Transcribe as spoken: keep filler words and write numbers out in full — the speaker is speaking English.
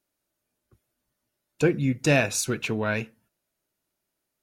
Don't you dare switch away.